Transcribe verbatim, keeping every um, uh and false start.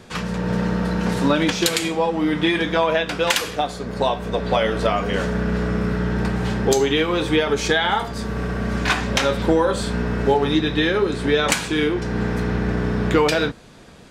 So let me show you what we would do to go ahead and build a custom club for the players out here. What we do is we have a shaft, and of course what we need to do is we have to go ahead and